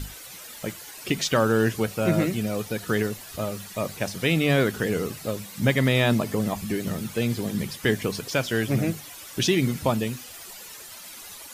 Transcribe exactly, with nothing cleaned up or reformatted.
like Kickstarters with uh, mm-hmm. you know the creator of, of Castlevania, the creator of, of Mega Man, like going off and doing their own things and wanting to make spiritual successors mm-hmm. and then receiving funding.